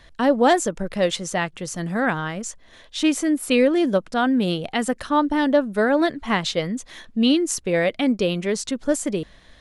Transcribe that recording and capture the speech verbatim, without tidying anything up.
I was a precocious actress in her eyes. She sincerely looked on me as a compound of virulent passions, mean spirit, and dangerous duplicity.